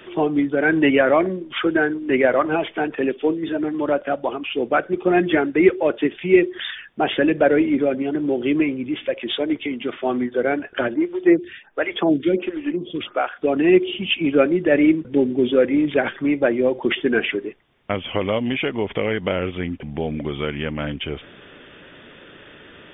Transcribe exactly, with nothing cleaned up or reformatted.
فامیل دارن نگران شدن، نگران هستن، تلفن میزنن، مرتب با هم صحبت میکنن. جنبه عاطفی مسئله برای ایرانیان مقیم انگلیس و کسانی که اینجا فامیل دارن قوی بوده، ولی تا اونجایی که میدونیم خوشبختانه هیچ ایرانی در این بمبگذاری زخمی و یا کشته نشده. از حالا میشه گفت آقای برزین بمبگذاری منچستر